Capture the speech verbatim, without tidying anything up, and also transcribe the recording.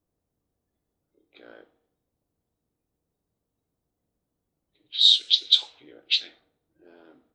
There we go. Just switch the top view actually. Um,